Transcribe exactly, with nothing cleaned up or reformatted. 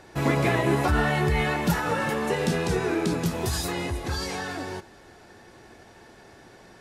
We can find their power too.